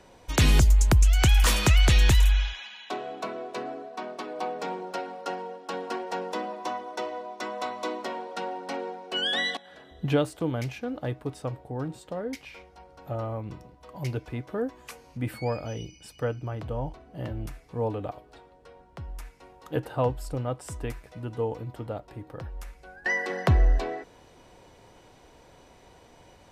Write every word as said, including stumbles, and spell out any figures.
Just to mention, I put some cornstarch um, on the paper before I spread my dough and roll it out. It helps to not stick the dough into that paper.